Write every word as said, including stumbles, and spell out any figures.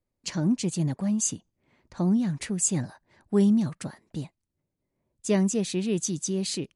程之间的关系同样出现了微妙转变。蒋介石日记揭示，